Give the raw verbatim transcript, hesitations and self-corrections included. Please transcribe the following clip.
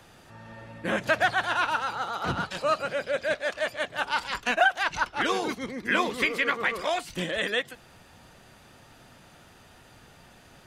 Lou, Lou, sind Sie noch bei Trost?